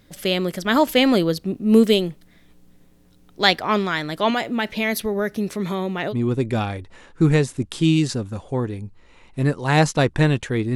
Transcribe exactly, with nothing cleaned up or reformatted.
family, because my whole family was moving like online. Like all my, my parents were working from home. My me with a guide who has the keys of the hoarding, and at last I penetrated